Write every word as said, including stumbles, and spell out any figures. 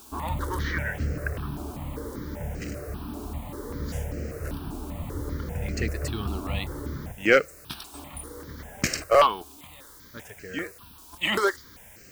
You take the two on the right. Yep. Oh. I took care you, of it. You